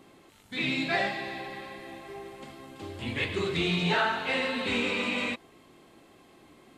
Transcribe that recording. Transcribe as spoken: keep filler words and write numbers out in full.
Vive, vive tu día en